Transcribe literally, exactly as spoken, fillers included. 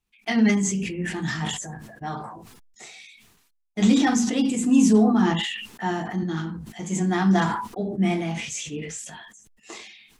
en wens ik u van harte welkom. Het lichaam spreekt is niet zomaar uh, een naam. Het is een naam dat op mijn lijf geschreven staat.